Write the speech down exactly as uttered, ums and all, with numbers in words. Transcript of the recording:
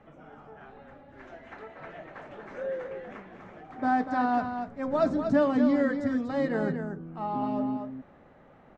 But uh, it wasn't until a year or two later, um,